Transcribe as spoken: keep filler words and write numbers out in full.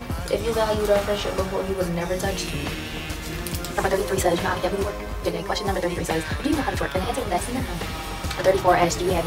If you valued our friendship before, you would never touch me. Number thirty-three says, you know how to get me to work? Good day. Question number thirty-three says, do you know how to twerk? And the answer to that is no. Number thirty-four asks, do you have